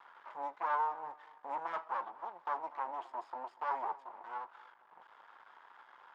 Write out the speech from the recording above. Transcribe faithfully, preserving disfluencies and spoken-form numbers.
не мотали. Будут они, конечно, самостоятельно.